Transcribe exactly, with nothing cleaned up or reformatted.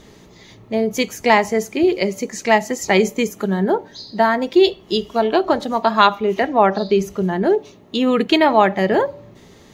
నేను six గ్లాసెస్కి six glasses rice తీసుకున్నాను. దానికి ఈక్వల్గా కొంచెం ఒక హాఫ్ లీటర్ వాటర్ తీసుకున్నాను. ఈ ఉడికిన వాటర్